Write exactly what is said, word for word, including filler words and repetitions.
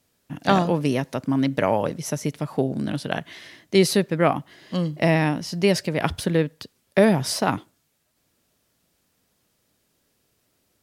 Ja. Och vet att man är bra i vissa situationer och sådär. Det är ju superbra. Mm. Eh, så det ska vi absolut ösa.